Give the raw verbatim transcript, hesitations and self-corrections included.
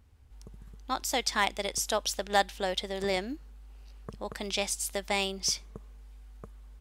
Not so tight that it stops the blood flow to the limb or congests the veins.